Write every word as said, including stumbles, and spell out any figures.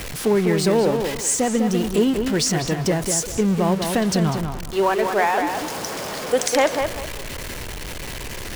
Four years old, seventy-eight percent of deaths involved fentanyl. You want to grab the tip?